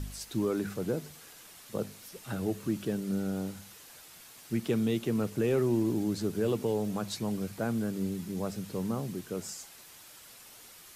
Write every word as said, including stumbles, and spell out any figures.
it's too early for that. But I hope we can uh, we can make him a player who, who's available much longer time than he, he was until now, because